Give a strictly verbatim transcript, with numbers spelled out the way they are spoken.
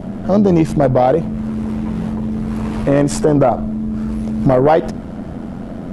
underneath my body and stand up. My right